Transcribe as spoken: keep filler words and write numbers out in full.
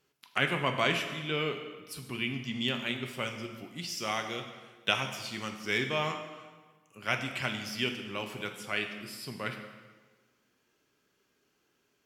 einfach mal Beispiele zu bringen, die mir eingefallen sind, wo ich sage, da hat sich jemand selber radikalisiert im Laufe der Zeit, ist zum Beispiel